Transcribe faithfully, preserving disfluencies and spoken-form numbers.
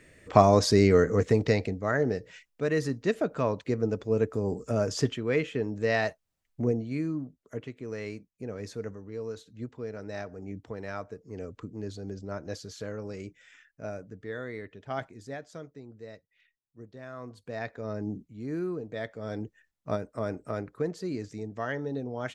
policy or, or think tank environment. But is it difficult, given the political uh, situation, that when you articulate, you know, a sort of a realist viewpoint on that, when you point out that, you know, Putinism is not necessarily uh, the barrier to talk, is that something that redounds back on you and back on on on on Quincy? Is the environment in Washington